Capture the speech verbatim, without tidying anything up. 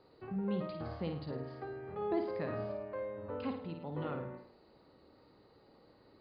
Meaty centers. Biscuits. Cat people know.